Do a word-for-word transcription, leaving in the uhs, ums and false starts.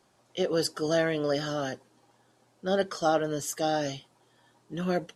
It was glaringly hot. Not a cloud in the sky, nor a